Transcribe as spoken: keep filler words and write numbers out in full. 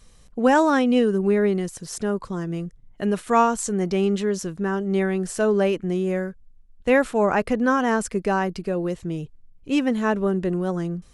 Well I knew the weariness of snow climbing, and the frosts and the dangers of mountaineering so late in the year. Therefore I could not ask a guide to go with me, even had one been willing.